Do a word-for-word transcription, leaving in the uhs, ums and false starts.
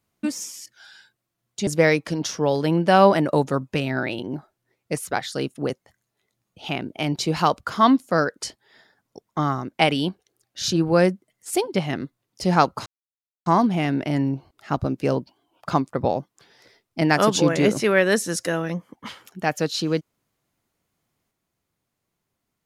She's very controlling, though, and overbearing, especially with him. And to help comfort um, Eddie, she would sing to him to help calm him and help him feel comfortable. And that's oh what boy, you do. I see where this is going. That's what she would